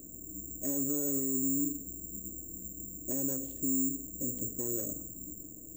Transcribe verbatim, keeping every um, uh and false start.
Eveready, N F C, and Sephora.